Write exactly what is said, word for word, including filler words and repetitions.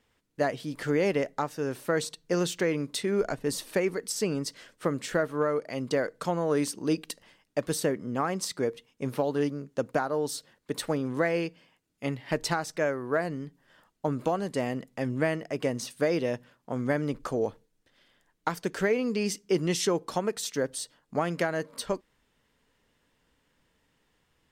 that he created after the first illustrating two of his favorite scenes from Trevorrow and Derek Connolly's leaked Episode nine script involving the battles between Rey and Hataska Ren on Bonadan and Ren against Vader on Remnant Core. After creating these initial comic strips, Weingartner took